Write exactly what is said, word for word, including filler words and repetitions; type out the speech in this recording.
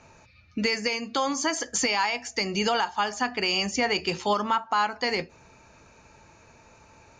Desde entonces se ha extendido la falsa creencia de que forma parte de